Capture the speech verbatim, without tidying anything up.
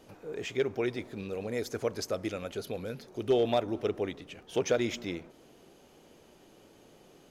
Eșichierul politic în România este foarte stabil în acest moment, cu două mari grupuri politice. Socialiștii